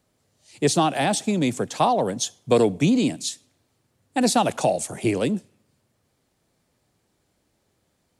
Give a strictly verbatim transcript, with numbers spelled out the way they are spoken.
It's not asking me for tolerance, but obedience. And it's not a call for healing.